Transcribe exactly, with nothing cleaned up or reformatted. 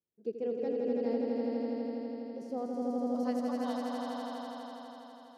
Que creo que al final son, o sea, es como